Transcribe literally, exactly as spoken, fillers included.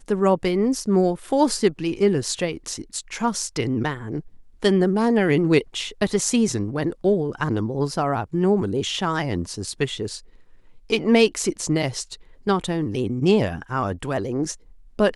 the Robins more forcibly illustrates its trust in man than the manner in which, at a season when all animals are abnormally shy and suspicious, it makes its nest not only near our dwellings, but